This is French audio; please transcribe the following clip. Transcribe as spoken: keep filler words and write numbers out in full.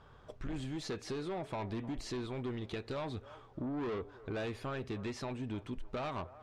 plus vu cette saison, enfin début de saison deux mille quatorze, où euh, la F un était descendue de toutes parts.